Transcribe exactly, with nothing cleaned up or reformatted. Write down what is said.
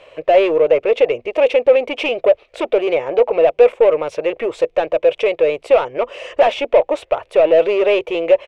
euro dai precedenti trecentoventicinque, sottolineando come la performance del più settanta per cento a inizio anno lasci poco spazio al re-rating,